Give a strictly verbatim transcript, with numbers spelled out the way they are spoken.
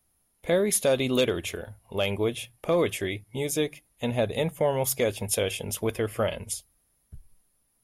Perry studied literature, language, poetry, music, and had informal sketching sessions with her friends.